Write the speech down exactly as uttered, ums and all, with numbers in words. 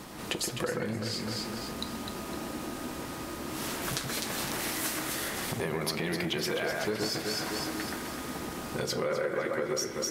Just the brightness. Then once again, we can just access. That's what I like with this.